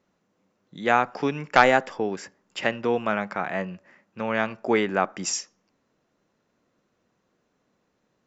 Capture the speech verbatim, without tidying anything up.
Ya Kun Kaya Toast Chendol Melaka and Nonya Kueh Lapis